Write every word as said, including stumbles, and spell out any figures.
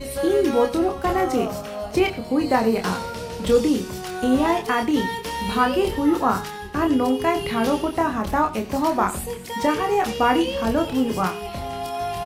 ᱤᱧ ᱵᱚᱛᱚᱨᱚᱜ ᱠᱟᱱᱟ ᱡᱮ ᱪᱮᱫ ᱦᱩᱭ ᱫᱟᱲᱮᱭᱟᱜᱼᱟ ᱡᱩᱫᱤ ᱮ ᱟᱭ ᱟᱹᱰᱤ ᱵᱷᱟᱜᱮ ᱦᱩᱭᱩᱜᱼᱟ ᱟᱨ ᱱᱚᱝᱠᱟᱭ ᱴᱷᱟᱲᱚ ᱜᱚᱴᱟ ᱦᱟᱛᱟᱣ ᱮᱛᱚᱦᱚᱵᱟ ᱡᱟᱦᱟᱸ ᱨᱮᱭᱟᱜ ᱵᱟᱹᱲᱤᱡ ᱦᱟᱞᱚᱛ ᱦᱩᱭᱩᱜᱼᱟ।